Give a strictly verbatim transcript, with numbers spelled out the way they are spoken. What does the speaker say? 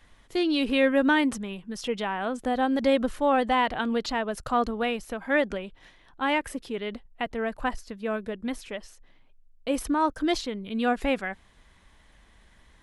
Thing you hear reminds me, Mister Giles, that on the day before that on which I was called away so hurriedly, I executed, at the request of your good mistress, a small commission in your favour.